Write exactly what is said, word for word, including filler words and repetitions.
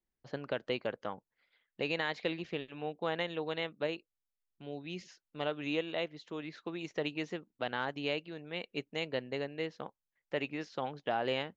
पसंद करता ही करता हूँ। लेकिन आजकल की फिल्मों को है ना इन लोगों ने भाई, मूवीज मतलब रियल लाइफ स्टोरीज को भी इस तरीके से बना दिया है कि उनमें इतने गंदे गंदे सॉन्ग तरीके से सॉन्ग्स डाले हैं